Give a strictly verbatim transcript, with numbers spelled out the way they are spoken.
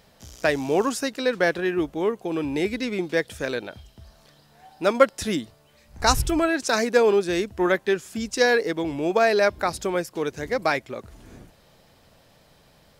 তাই মোটরসাইকেলের ব্যাটারির উপর কোনো নেগেটিভ ইম্প্যাক্ট ফেলে না। নাম্বার থ্রি, কাস্টমারের চাহিদা অনুযায়ী প্রোডাক্টের ফিচার এবং মোবাইল অ্যাপ কাস্টমাইজ করে থাকে বাইক লক।